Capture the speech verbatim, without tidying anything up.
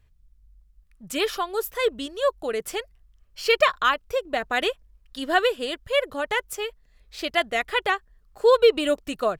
যে সংস্থায় বিনিয়োগ করেছেন সেটা আর্থিক ব্যাপারে কীভাবে হেরফের ঘটাচ্ছে সেটা দেখাটা খুবই বিরক্তিকর।